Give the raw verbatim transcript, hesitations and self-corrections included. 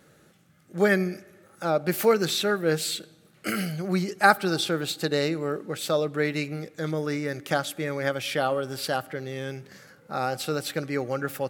When, uh, before the service, we after the service today, we're, we're celebrating Emily and Caspian. We have a shower this afternoon, uh, so that's going to be a wonderful